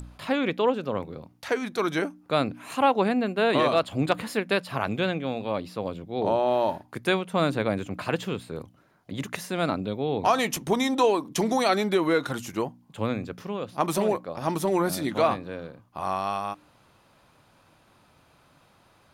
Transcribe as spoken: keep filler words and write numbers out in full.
타율이 떨어지더라고요. 타율이 떨어져요? 그러니까 하라고 했는데 어. 얘가 정작 했을 때 잘 안 되는 경우가 있어가지고 어. 그때부터는 제가 이제 좀 가르쳐줬어요. 이렇게 쓰면 안 되고. 아니 본인도 전공이 아닌데 왜 가르쳐줘? 저는 이제 프로였어요. 한번 성공, 한번 성공을 했으니까. 네, 저는 이제 아.